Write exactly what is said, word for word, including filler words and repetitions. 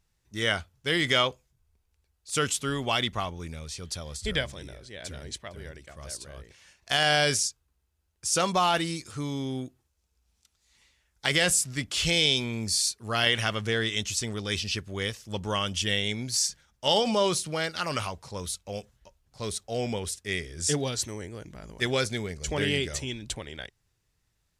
Yeah, there you go. Search through. Whitey probably knows. He'll tell us. He definitely the, knows. Yeah, during, no, he's probably already got that ready. As somebody who, I guess the Kings, right, have a very interesting relationship with LeBron James. Almost went, I don't know how close o- close almost is. It was New England, by the way. It was New England. twenty eighteen and twenty nineteen.